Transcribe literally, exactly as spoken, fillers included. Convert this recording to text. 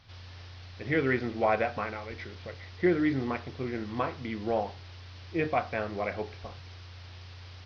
And here are the reasons why that might not be true. Sorry. Here are the reasons my conclusion might be wrong if I found what I hope to find.